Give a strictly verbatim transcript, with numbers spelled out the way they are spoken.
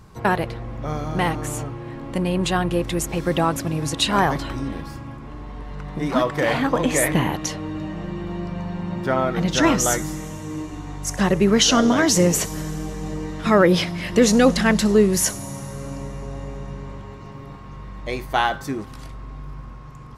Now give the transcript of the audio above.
Got it. Uh, Max. The name John gave to his paper dogs when he was a child. He, what okay, the hell okay. is that? John, An address. John likes, it's gotta be where Sean Mars is. Hurry. There's no time to lose. eight five two.